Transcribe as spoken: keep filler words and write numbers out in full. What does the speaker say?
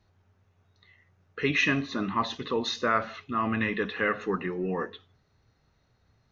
Patients and hospital staff nominated her for the award.